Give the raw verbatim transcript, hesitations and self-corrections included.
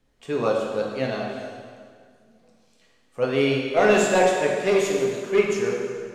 to us, but in us. For the earnest expectation of the creature